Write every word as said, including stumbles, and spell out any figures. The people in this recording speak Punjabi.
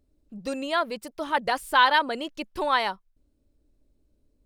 ਦੁਨੀਆ ਵਿੱਚ ਤੁਹਾਡਾ ਸਾਰਾ ਮਨੀ ਕਿੱਥੋਂ ਆਇਆ?